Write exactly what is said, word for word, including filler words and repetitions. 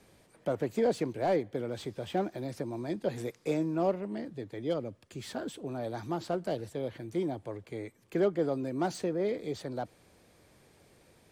Perspectivas siempre hay, pero la situación en este momento es de enorme deterioro, quizás una de las más altas de la historia de Argentina, porque creo que donde más se ve es en la